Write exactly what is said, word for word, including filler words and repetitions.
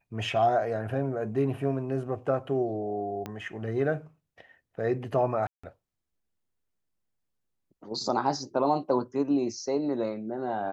مش ع... يعني فاهم، يبقى اديني فيهم النسبة بتاعته مش قليلة، فيدي طعم أحلى. بص انا حاسس طالما انت قلت لي السن، لان انا